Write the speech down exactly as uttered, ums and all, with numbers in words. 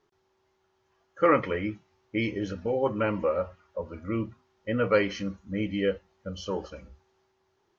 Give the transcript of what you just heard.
Currently, he is a board member of the group Innovation Media Consulting.